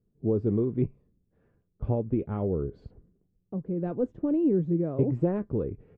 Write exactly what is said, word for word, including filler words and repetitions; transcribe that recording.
was a movie called The Hours. Okay, that was twenty years ago. Exactly.